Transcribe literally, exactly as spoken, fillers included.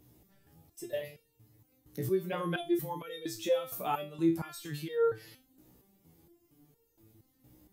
today. If we've never met before, my name is Jeff. I'm the lead pastor here.